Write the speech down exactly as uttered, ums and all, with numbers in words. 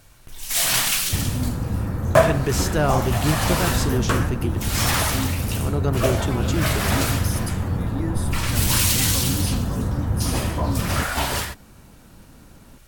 can bestow the gift of absolution and forgiveness. Now, we're not going to go too much into that.